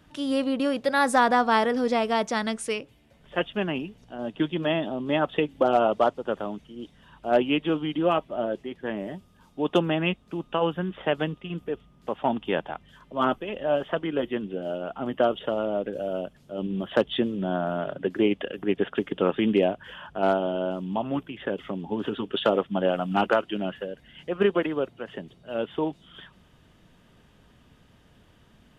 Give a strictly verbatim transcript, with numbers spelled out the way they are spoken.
कि ये वीडियो इतना ज़्यादा वायरल हो जाएगा अचानक से? सच में नहीं, आ, क्योंकि मैं मैं आपसे एक बा, बात बताता हूँ कि आ, ये जो वीडियो आप आ, देख रहे हैं वो तो मैंने दो हज़ार सत्रह पे परफॉर्म किया था। वहाँ पे आ, सभी legends, Amitabh sir, Sachin the great greatest cricketer of India, Mammootty sir from who is a superstar of Malayalam, Nagarjuna sir, everybody were present. So